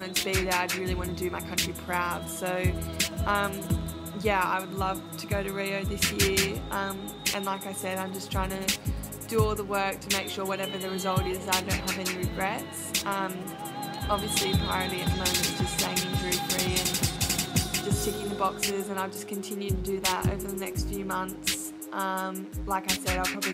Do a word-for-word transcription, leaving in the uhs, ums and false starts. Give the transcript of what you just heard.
And to be there, I'd really want to do my country proud. So um, yeah, I would love to go to Rio this year. Um, and like I said, I'm just trying to do all the work to make sure whatever the result is, I don't have any regrets. Um, obviously priority at the moment is just staying injury free and just ticking the boxes, and I'll just continue to do that over the next few months. Um, like I said, I'll probably